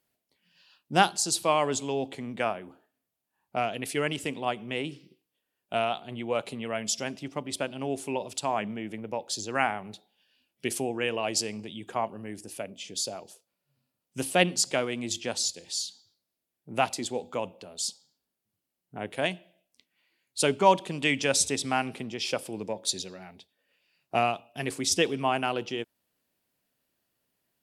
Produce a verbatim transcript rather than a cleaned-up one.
That's as far as law can go. Uh, and if you're anything like me, uh, and you work in your own strength, you've probably spent an awful lot of time moving the boxes around before realizing that you can't remove the fence yourself. The fence going is justice. That is what God does. Okay? So God can do justice, man can just shuffle the boxes around. Uh, and if we stick with my analogy